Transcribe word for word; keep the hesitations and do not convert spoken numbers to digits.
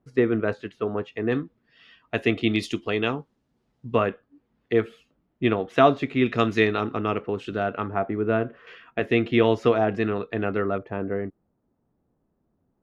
they've invested so much in him. I think he needs to play now. But if, you know, Saad Shakil comes in, I'm, I'm not opposed to that. I'm happy with that. I think he also adds in a, another left-hander.